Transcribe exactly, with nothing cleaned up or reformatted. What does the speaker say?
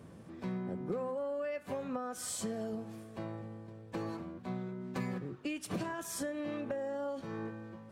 I grow away from myself. Each passing bell